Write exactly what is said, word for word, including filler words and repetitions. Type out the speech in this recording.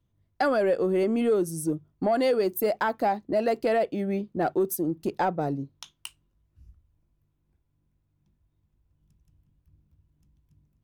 Enwere ohere mmiri ozuzo ma ọ na-ewete aka n'elekere iri na otu nke abalị.